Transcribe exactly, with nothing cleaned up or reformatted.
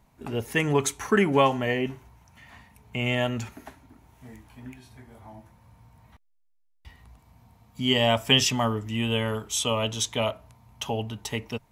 The thing looks pretty well made, and hey, can you just take that home? Yeah, finishing my review there, so I just got told to take the